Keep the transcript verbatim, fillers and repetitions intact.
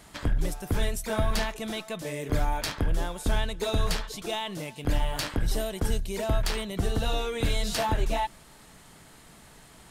Mister Flintstone, I can make a bedrock. When I was trying to go, she got naked now, and shorty took it off in the DeLorean. Shorty got